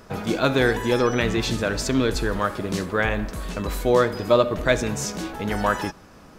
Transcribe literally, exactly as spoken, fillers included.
The other, the other organizations that are similar to your market and your brand. Number four, develop a presence in your market.